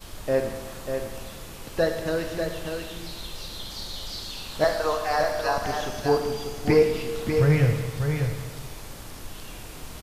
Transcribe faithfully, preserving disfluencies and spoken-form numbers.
And, and that tells you, that tells you, that little ad stop is supporting bitch, bitch. Freedom, freedom.